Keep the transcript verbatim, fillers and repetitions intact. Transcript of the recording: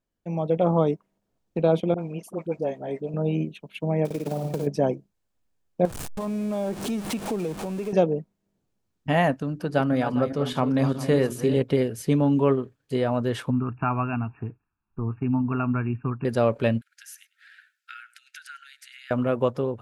যে মজাটা হয় সেটা আসলে আমি মিস করতে চাই না, এই জন্যই সবসময় আর কি তোমার সাথে যাই। এখন আহ, কি ঠিক করলে, কোন দিকে যাবে? হ্যাঁ, তুমি তো জানোই আমরা তো সামনে হচ্ছে সিলেটে শ্রীমঙ্গল, যে আমাদের সুন্দর চা বাগান আছে, তো শ্রীমঙ্গল আমরা রিসোর্টে যাওয়ার প্ল্যান করতেছি। আর তুমি তো জানোই যে আমরা গত